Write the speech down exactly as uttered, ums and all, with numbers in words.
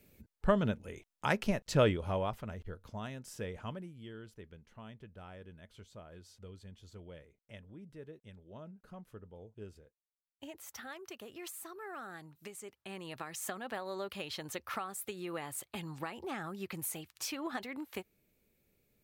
permanently. I can't tell you how often I hear clients say how many years they've been trying to diet and exercise those inches away. And we did it in one comfortable visit. It's time to get your summer on. Visit any of our Sono Bello locations across the U S And right now you can save two hundred fifty dollars.